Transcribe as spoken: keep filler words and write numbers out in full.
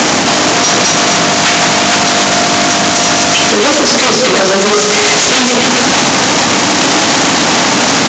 In this case, because of this